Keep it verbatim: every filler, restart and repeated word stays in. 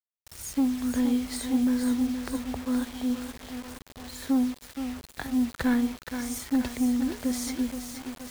Singlei suimilam pakua hi sung an kai si hling a si.